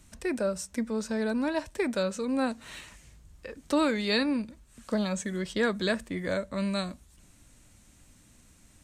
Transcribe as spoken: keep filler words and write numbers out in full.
tetas, tipo, se agrandó las tetas, onda, todo bien con la cirugía plástica, onda.